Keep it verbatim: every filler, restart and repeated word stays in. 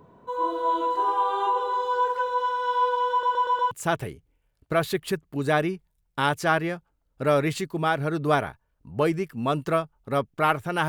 साथै प्रशिक्षित पुजारी, आचार्य र ऋषिकुमारहरूद्वारा वैदिक मन्त्र र प्रार्थनाहरू